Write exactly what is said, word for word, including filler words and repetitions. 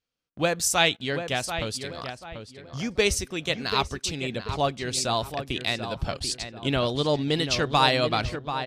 website you're website guest posting on. Guest posting you basically get you an basically opportunity get an to plug opportunity yourself plug at the yourself end of the post. The you know, a little miniature you know, bio about bio